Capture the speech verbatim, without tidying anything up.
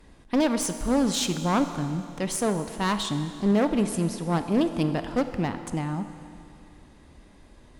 I never supposed she'd want them. They're so old-fashioned, and nobody seems to want anything but hooked mats now.